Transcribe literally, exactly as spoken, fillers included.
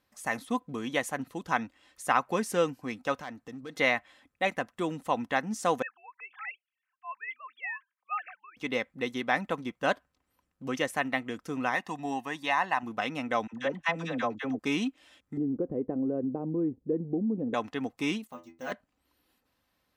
sản xuất bưởi da xanh Phú Thành, xã Quế Sơn, huyện Châu Thành, tỉnh Bến Tre đang tập trung phòng tránh sâu vẹo cho đẹp để dễ bán trong dịp Tết. Bưởi da xanh đang được thương lái thu mua với giá là mười bảy nghìn đồng đến hai mươi nghìn đồng trên một ký, nhưng có thể tăng lên ba mươi đến bốn mươi nghìn đồng trên một ký vào dịp Tết.